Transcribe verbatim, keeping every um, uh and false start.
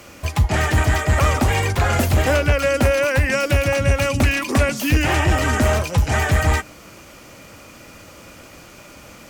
We bless you.